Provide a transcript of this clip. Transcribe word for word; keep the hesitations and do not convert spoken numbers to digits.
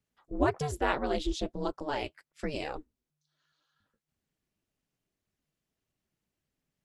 What does that relationship look like for you?